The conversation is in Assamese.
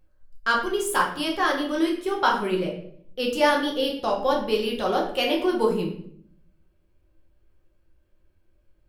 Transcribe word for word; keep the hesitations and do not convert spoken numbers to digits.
আপুনি ছাতি এটা আনিবলৈ কিয় পাহৰিলে? এতিয়া আমি এই তপত বেলিৰ তলত কেনেকৈ বহিম?